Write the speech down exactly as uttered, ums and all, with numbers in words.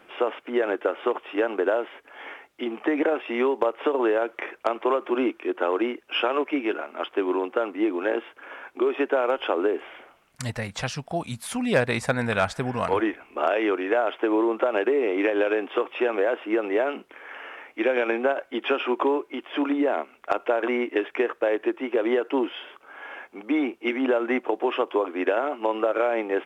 zazpian eta zortzian beraz, integrazio batzordeak antolaturik, eta hori Sanoki gelan, asteburu hontan biegunez, goiz eta arratsaldez. Eta itxasuko itzulia ere izanen dela asteburuan. Hori, bai, hori da, asteburu hontan ere, irailaren zortzian behaz, igandian, iraganen da itxasuko itzulia, atarri eskerpaetetik abiatuz. Bi ibilaldi proposatuak dira, Mondarain ez